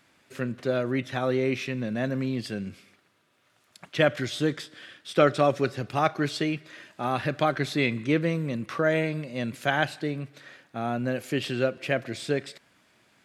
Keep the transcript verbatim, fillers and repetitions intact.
different uh, retaliation and enemies. And chapter six starts off with hypocrisy, uh, hypocrisy in giving and praying and fasting. Uh, and then it fishes up chapter six.